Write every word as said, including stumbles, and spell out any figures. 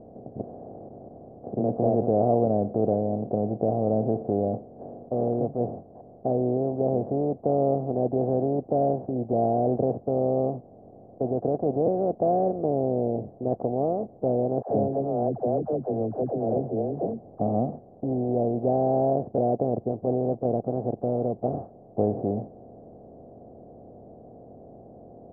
Imagina que te vas a Buenaventura, ya te metiste a Francia a estudiar. Oye, pues ahí un viajecito, unas diez horitas y ya el resto, pues yo creo que llego, tal, me, me acomodo, todavía no sé dónde me va a quedar, pero que nunca tengo residencia. Ajá. Y ahí ya esperaba tener tiempo libre para ir a conocer toda Europa. Pues sí.